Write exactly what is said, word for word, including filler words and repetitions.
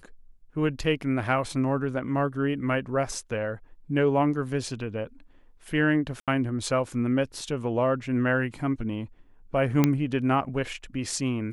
who had taken the house in order that Marguerite might rest there, no longer visited it, fearing to find himself in the midst of a large and merry company, by whom he did not wish to be seen.